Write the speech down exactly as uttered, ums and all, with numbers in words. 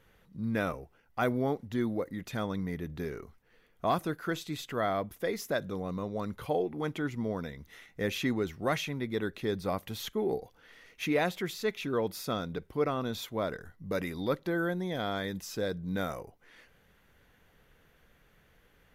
No, I won't do what you're telling me to do. Author Christy Straub faced that dilemma one cold winter's morning as she was rushing to get her kids off to school. She asked her six-year-old son to put on his sweater, but he looked her in the eye and said no.